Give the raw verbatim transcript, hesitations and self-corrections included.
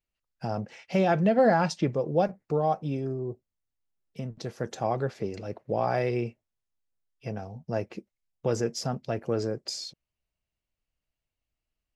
Um, hey, I've never asked you, but what brought you into photography? Like, why, you know, like, was it some, like, was it